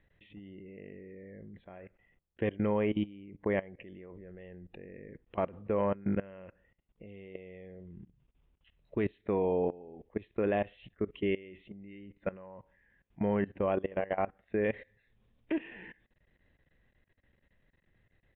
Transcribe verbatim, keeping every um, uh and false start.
Sì, e, sai, per noi poi anche lì ovviamente, pardon, e questo, questo lessico che si indirizzano molto alle ragazze.